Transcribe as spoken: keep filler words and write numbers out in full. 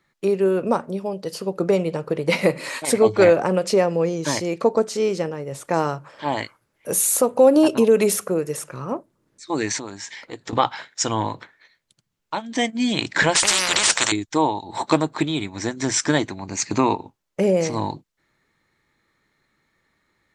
いる、ま、日本ってすごく便利な国で、すごはいはいはい。くあの治安もいいはい。し、心地いいじゃないですか。はい。そこにいあのるリスクですか？そうですそうです。えっと、ま、その、安全に暮らしていくリスクで言うと、他の国よりも全然少ないと思うんですけど、ええ。その